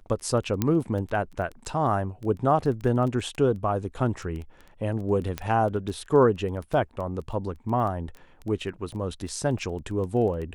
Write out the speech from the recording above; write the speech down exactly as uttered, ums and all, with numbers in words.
but such a movement at that time would not have been understood by the country, and would have had a discouraging effect on the public mind, which it was most essential to avoid.